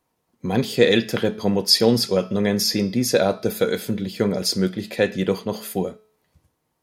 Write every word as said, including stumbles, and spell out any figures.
Manche ältere Promotionsordnungen sehen diese Art der Veröffentlichung als Möglichkeit jedoch noch vor.